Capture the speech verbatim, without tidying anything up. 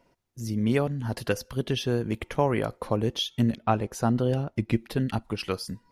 Simeon hatte das britische Victoria College in Alexandria, Ägypten abgeschlossen.